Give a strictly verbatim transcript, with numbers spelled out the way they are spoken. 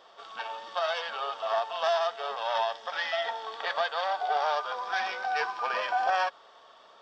Lager or three. If I don't want to drink it, please.